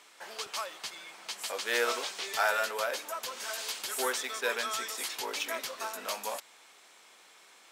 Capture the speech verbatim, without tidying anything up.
Available, island-wide. four six seven, six six four three is the number.